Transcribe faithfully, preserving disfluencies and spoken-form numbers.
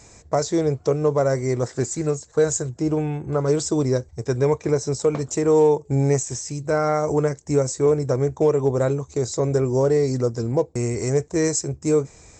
espacio y un entorno para que los vecinos puedan sentir un, una mayor seguridad. Entendemos que el ascensor lechero necesita una activación y también cómo recuperar los que son del Gore y los del M O P. Eh, en este sentido,